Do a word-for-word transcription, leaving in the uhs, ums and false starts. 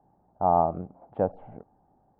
um, just